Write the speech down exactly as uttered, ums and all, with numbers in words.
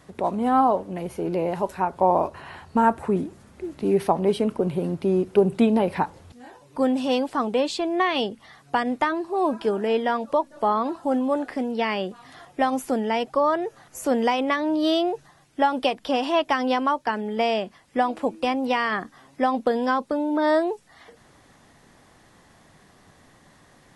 ต่อเมื่อในเสเลเขาค่ะก็มาคุยที่ฟาวเดชั่นกุนเฮงที่ตุนตีในค่ะกุนเฮงฟาวเดชั่นในปันตั้งหูเกี่ยวเลยลองปกป้องหุ่นมุ่นขึ้นใหญ่ลองสุนไลก้นสุนไลนั่งยิงลองเกตเคให้กลางยาเมากำเล่ลองผูกแดนยาลองปึงเงาปึงมึง